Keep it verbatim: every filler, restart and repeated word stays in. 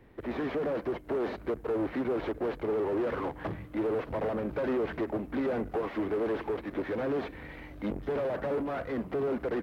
dieciséis horas después de producido el secuestro del gobierno y de los parlamentarios que cumplían con sus deberes constitucionales, impera la calma en todo el territorio.